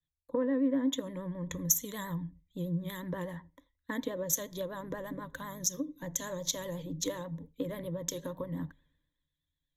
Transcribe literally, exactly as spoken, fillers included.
Kw'olabira nti ono omuntu musiraamu ye nnyambala, anti abasajja bambala makanzu ate abakyala hijaabu era ne bateekako na